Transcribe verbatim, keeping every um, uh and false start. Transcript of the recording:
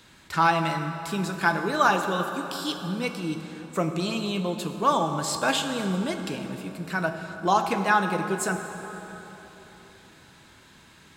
time, and teams have kind of realized, well, if you keep Mickey from being able to roam, especially in the mid game, if you can kind of lock him down and get a good sense